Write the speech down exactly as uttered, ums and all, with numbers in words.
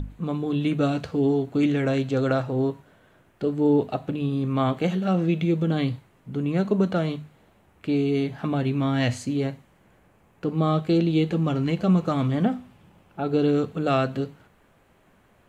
मामूली बात हो, कोई लड़ाई झगड़ा हो तो वो अपनी माँ के खिलाफ वीडियो बनाएं, दुनिया को बताएं कि हमारी माँ ऐसी है। तो माँ के लिए तो मरने का मकाम है ना। अगर औलाद